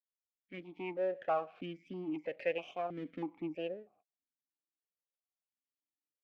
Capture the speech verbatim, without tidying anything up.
Vegetable cow feces is a traditional meat cuisine.